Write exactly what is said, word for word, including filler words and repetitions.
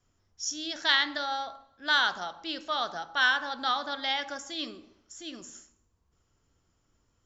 She had a lot before, but not like things.